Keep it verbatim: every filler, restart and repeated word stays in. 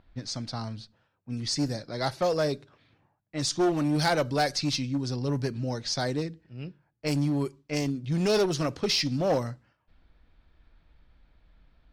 sometimes when you see that. Like I felt like in school when you had a black teacher, you was a little bit more excited, mm-hmm. and you and you know that was going to push you more.